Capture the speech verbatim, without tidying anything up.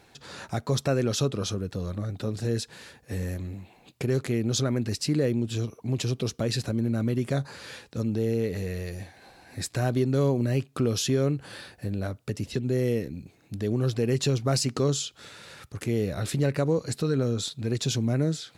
a costa de los otros sobre todo, ¿no? Entonces eh, creo que no solamente es Chile, hay muchos, muchos otros países también en América donde eh, está habiendo una eclosión en la petición de, de unos derechos básicos, porque al fin y al cabo esto de los derechos humanos